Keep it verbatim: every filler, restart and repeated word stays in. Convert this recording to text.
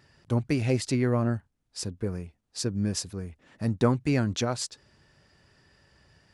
"Don't be hasty, Your Honor," said Billy, submissively, "and don't be unjust."